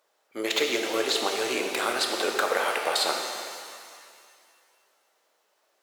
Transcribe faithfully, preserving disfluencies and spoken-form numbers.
مےٚ چھےٚ ینہٕ وٲلس معیٲری امتحانس متعلق گھبراہٹ باسان۔